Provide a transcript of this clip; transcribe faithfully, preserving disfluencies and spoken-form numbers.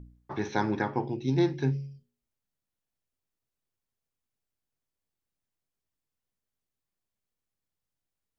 Apre s-a mutat pe continent?